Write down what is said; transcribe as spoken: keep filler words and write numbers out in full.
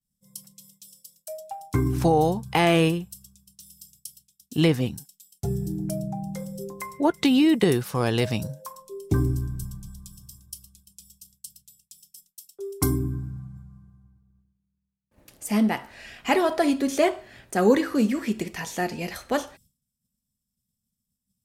For a living. What do you do for a living? Сайн байна. Харин одоо хэдүүлээ. За өөрийнхөө юу хийдэг талаар ярих бол